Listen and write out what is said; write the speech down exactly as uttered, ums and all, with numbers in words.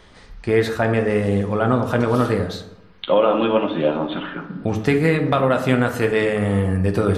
que es Jaime de Olano. Jaime, buenos días. Hola, muy buenos días, don Sergio. ¿Usted qué valoración hace de, de todo esto?